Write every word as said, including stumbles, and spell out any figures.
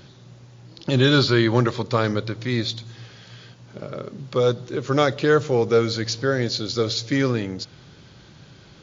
And it is a wonderful time at the feast. Uh, but if we're not careful, those experiences, those feelings,